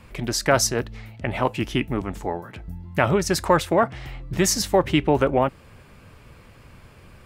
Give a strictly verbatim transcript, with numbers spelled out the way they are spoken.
can discuss it and help you keep moving forward. Now, who is this course for? This is for people that want